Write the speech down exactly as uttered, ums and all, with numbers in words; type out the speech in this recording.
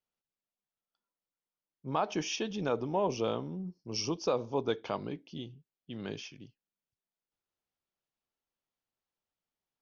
Maciuś siedzi nad morzem, rzuca w wodę kamyki i myśli.